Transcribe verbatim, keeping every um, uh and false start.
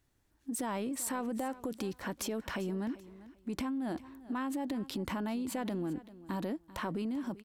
जाय सावदा कोटी खाथियाव थायोमोन बिथांनो मा जादों खिन्थानाय जादोंमोन आरो थाबैनो होब